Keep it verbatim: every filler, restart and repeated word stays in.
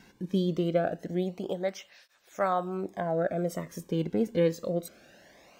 the data, read the image from our M S Access database. There is also